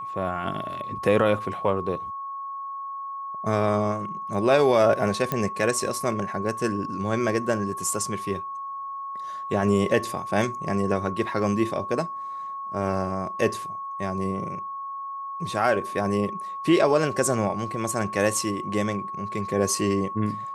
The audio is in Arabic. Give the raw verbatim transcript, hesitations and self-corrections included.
فانت ايه رأيك في الحوار ده؟ آه والله هو انا شايف ان الكراسي اصلا من الحاجات المهمه جدا اللي تستثمر فيها. يعني ادفع، فاهم؟ يعني لو هتجيب حاجه نظيفه او كده، آه ادفع يعني. مش عارف يعني. في اولا كذا نوع، ممكن مثلا كراسي جيمنج، ممكن كراسي مم.